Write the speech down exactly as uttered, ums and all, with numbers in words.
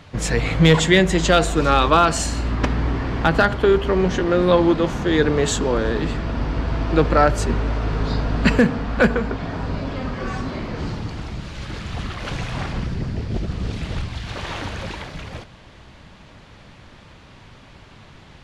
Mieć więcej czasu na was. A tak to jutro musimy znowu do firmy swojej. Do pracy.